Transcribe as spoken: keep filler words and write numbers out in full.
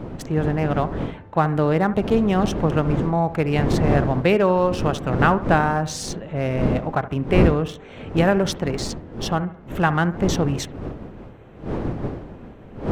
vestidos de negro, cuando eran pequeños, pues lo mismo querían ser bomberos o astronautas eh, o carpinteros, y ahora los tres son flamantes obispos.